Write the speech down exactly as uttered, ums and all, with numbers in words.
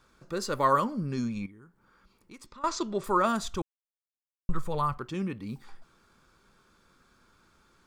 purpose of our own new year, it's possible for us to wonderful opportunity